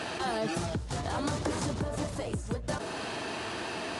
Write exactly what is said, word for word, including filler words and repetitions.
I'm a picture perfect face with the